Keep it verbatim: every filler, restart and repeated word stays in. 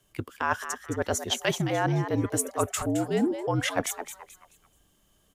gebracht, über das wir sprechen werden, denn du bist Autorin und schreibst